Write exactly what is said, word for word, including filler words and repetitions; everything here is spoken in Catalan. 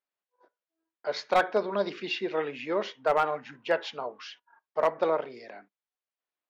Es tracta d'un edifici religiós davant els Jutjats Nous, prop de la riera.